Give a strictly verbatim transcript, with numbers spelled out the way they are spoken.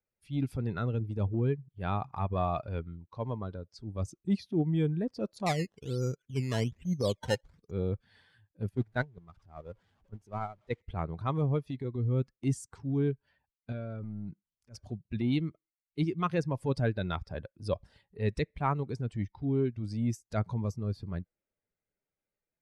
viel von den anderen wiederholen. Ja, aber ähm, kommen wir mal dazu, was ich so mir in letzter Zeit äh, in meinem Fieberkopf äh, äh, für Gedanken gemacht habe. Und zwar Deckplanung. Haben wir häufiger gehört, ist cool. Ähm, das Problem, ich mache jetzt mal Vorteile, dann Nachteile. So, äh, Deckplanung ist natürlich cool. Du siehst, da kommt was Neues für mein